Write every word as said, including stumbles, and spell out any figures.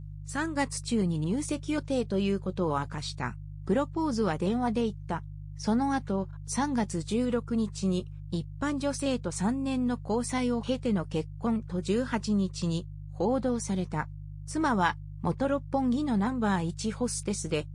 さんがつ中に入籍予定ということを明かした。プロポーズは電話で言った。その後、さんがつじゅうろくにちに一般女性とさんねんの交際を経ての結婚とじゅうはちにちに報道された。妻は元六本木のナンバーいちホステスで、